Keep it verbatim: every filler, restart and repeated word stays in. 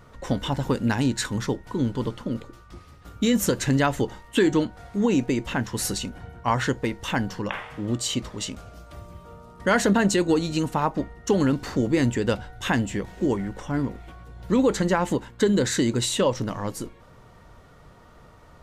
恐怕他会难以承受更多的痛苦。因此，陈家富最终未被判处死刑，而是被判处了无期徒刑。然而，审判结果一经发布，众人普遍觉得判决过于宽容。如果陈家富真的是一个孝顺的儿子，